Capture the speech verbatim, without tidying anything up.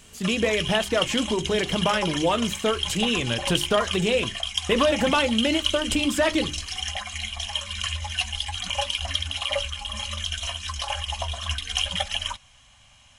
Sidibe and Pascal Chukwu played a combined one thirteen to start the game. They played a combined minute thirteen seconds.